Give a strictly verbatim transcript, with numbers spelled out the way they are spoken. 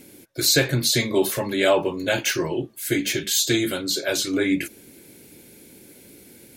The second single from the album, "Natural", featured Stevens as lead.